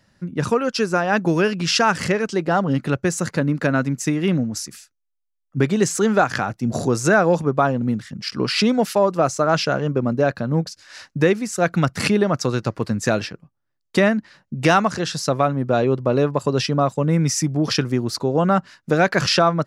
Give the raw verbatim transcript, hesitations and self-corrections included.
יכול להיות שזה היה גורר גישה אחרת לגמרי כלפי שחקנים קנדים צעירים, הוא מוסיף. בגיל עשרים ואחת, עם חוזה ארוך בביירן מינכן, שלושים הופעות ועשרה שערים במדי הקנוקס, דייביס רק מתחיל למצות את הפוטנציאל שלו. כן, גם אחרי שסבל מבעיות בלב בחודשים האחרונים, מסיבוך של וירוס קורונה, ורק עכשיו